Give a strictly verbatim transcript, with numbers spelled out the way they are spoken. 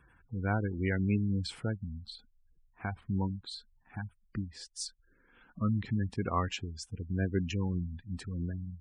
Without it we are meaningless fragments, half monks, half beasts, unconnected arches that have never joined into a lane.